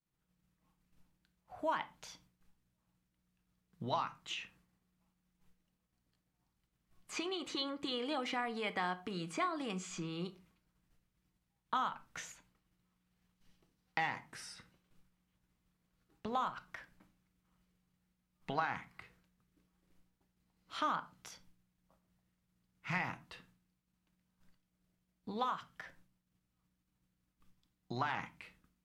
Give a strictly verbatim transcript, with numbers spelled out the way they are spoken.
What? Watch. 请你听第六十二页的比较练习。Ox. X. Block. Black. Hot. Hat. Lock. Lack.